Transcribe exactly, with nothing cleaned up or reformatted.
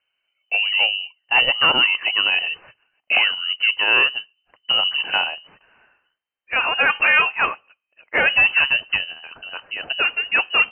Oh ja, alle Heiligen är död. Ja, ja, ja, ja.